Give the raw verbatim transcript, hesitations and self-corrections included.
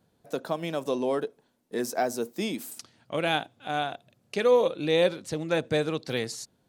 The coming of the Lord is as a thief. Ahora, uh, quiero leer segunda de Pedro tres.